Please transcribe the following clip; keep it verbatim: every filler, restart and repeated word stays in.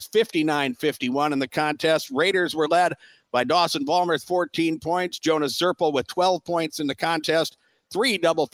fifty-nine fifty-one in the contest. Raiders were led by Dawson Ballmer, fourteen points. Jonas Zerpel with twelve points in the contest. Three double